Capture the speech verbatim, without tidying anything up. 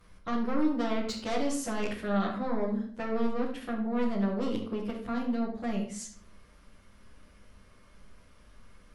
On going there to get a site for our home, though we looked for more than a week, we could find no place.